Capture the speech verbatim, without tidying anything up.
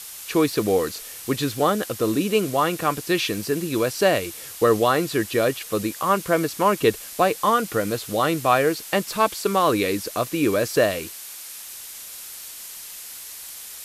Choice Awards, which is one of the leading wine competitions in the U S A, where wines are judged for the on-premise market by on-premise wine buyers and top sommeliers of the U S A.